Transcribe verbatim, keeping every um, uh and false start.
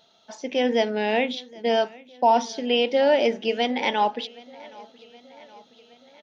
obstacles emerge, the postulator is given an opportunity